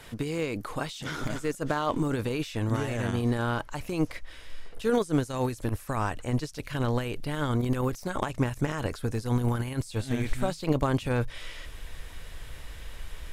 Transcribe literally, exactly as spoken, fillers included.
big question because it's about motivation, right? Yeah. I mean, uh, I think journalism has always been fraught, and just to kind of lay it down, you know, it's not like mathematics where there's only one answer, so mm-hmm. you're trusting a bunch of